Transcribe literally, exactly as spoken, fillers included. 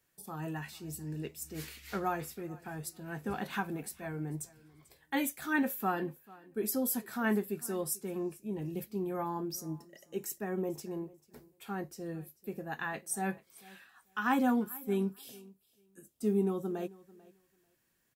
eyelashes and the lipstick arrived through the post, and I thought I'd have an experiment. And it's kind of fun, but it's also kind of exhausting, you know, lifting your arms and experimenting and trying to figure that out. So I don't think doing all the makeup